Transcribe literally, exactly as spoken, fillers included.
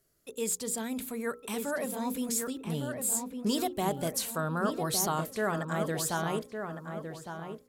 is designed for your ever-evolving sleep needs. Need a bed that's firmer or softer on either side?